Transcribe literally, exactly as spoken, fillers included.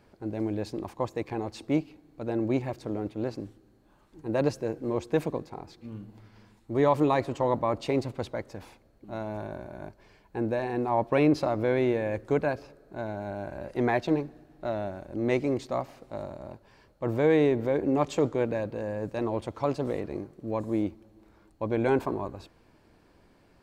and then we listen. Of course, they cannot speak, but then we have to learn to listen. And that is the most difficult task. Mm. We often like to talk about change of perspective. Uh, and then our brains are very uh, good at uh, imagining, uh, making stuff, uh, but very, very not so good at uh, then also cultivating what we, what we learn from others.